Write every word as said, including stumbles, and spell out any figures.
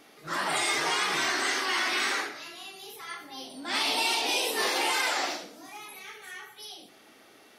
My name is Afrin.